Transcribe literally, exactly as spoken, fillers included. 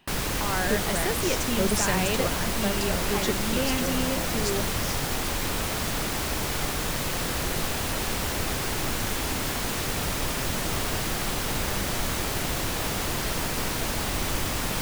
our associate team side, we have Mandy, who